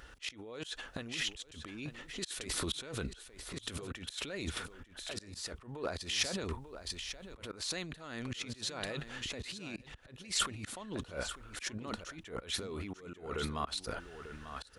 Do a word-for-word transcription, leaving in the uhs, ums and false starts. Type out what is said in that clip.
She was, and wished to be, his faithful servant, his devoted slave, as inseparable as his shadow. But at the same time she desired that he, at least when he fondled her, should not treat her as though he were lord and master.